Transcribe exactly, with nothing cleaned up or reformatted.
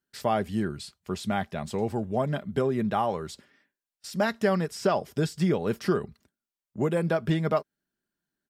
five years for SmackDown. So over one billion dollars. SmackDown itself, this deal, if true, would end up being about